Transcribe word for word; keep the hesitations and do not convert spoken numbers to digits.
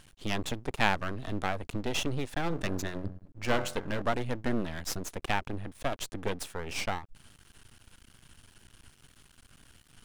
He entered the cavern, and by the condition he found things in, judged that nobody had been there since the captain had fetched the goods for his shop.